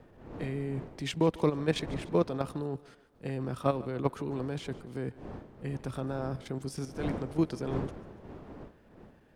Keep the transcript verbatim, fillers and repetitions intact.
תשבות, כל המשק ישבות, אנחנו מאחר ולא קשורים למשק ותחנה שמבוססת על התנדבות, אז אין לנו